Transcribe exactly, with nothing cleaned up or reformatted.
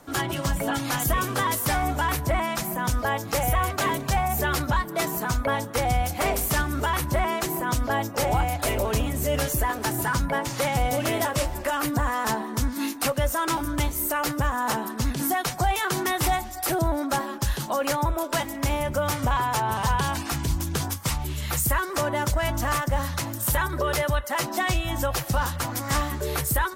Somebody was somebody. Somebody, somebody, somebody, somebody, somebody. Hey, somebody, somebody. Olinzi lusanga somebody. Ulira bekamba, togeza no mesamba. Zekwe ya meze tumba, oli omu gwenne gomba. Somebody kwetaga, somebody botacha izofa.